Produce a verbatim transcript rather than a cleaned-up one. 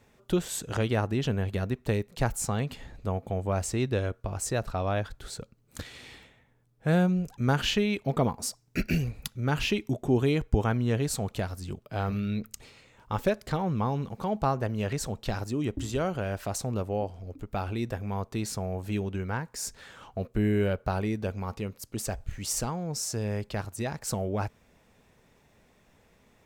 tous regardé, j'en ai regardé peut-être quatre cinq, donc on va essayer de passer à travers tout ça. Euh, marcher, on commence. Marcher ou courir pour améliorer son cardio. Euh, en fait, quand on demande, quand on parle d'améliorer son cardio, il y a plusieurs euh, façons de le voir. On peut parler d'augmenter son V O deux max, on peut euh, parler d'augmenter un petit peu sa puissance euh, cardiaque, son watt.